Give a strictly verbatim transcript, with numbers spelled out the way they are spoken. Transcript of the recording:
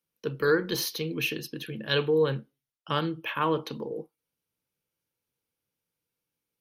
The bird distinguishes between edible and unpalatable.